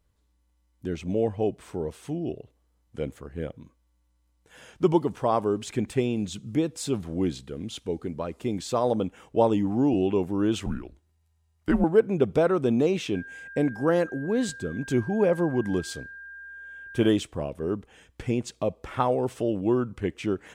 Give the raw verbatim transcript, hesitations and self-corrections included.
There's more hope for a fool than for him. The book of Proverbs contains bits of wisdom spoken by King Solomon while he ruled over Israel. They were written to better the nation and grant wisdom to whoever would listen. Today's proverb paints a powerful word picture